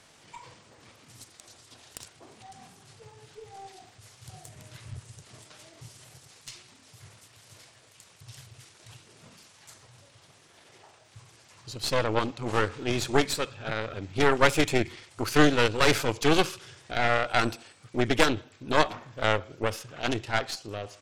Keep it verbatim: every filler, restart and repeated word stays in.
As I've said, I want over these weeks that uh, I'm here with you to go through the life of Joseph, uh, and we begin not uh, with any text that